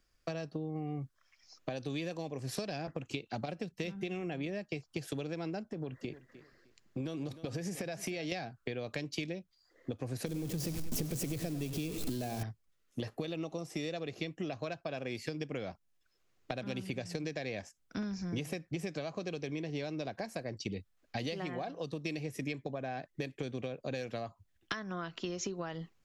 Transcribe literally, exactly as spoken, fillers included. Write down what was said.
para tu, para tu vida como profesora, ¿eh? Porque aparte ustedes tienen una vida que, que es súper demandante, porque no, no, no sé si será así allá, pero acá en Chile los profesores muchos se, siempre se quejan de que la, la escuela no considera, por ejemplo, las horas para revisión de pruebas, para planificación de tareas. Uh-huh. Y, ese, y ese trabajo te lo terminas llevando a la casa acá en Chile. ¿Allá claro. es igual o tú tienes ese tiempo para dentro de tu hora de trabajo? Ah, no, aquí es igual.